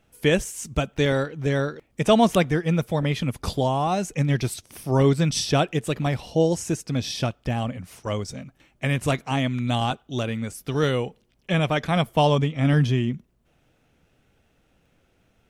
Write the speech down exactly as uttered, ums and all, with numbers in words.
fists, but they're they're it's almost like they're in the formation of claws and they're just frozen shut. It's like my whole system is shut down and frozen. And it's like I am not letting this through. And if I kind of follow the energy